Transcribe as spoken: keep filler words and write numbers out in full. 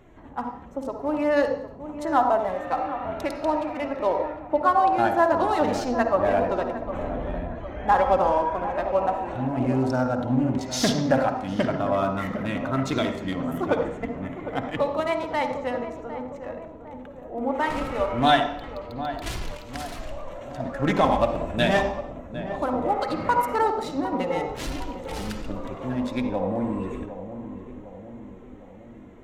あ、そうそう、こういうこっちのあったじゃないですか。結婚に触れると他のユーザーがどのように死んだかを見ることができます。なるほど、この人はこんな風にこのユーザーがどのように死んだかっていう言い方はなんかね勘違いするような言い方ですよね。ここでに対きちゃうんです。重たいんですよ。うまいうまいうまい。多分距離感分かってますね。ねねこれもう本当一発食らうと死ぬんでね。敵の一撃が重いんですけど。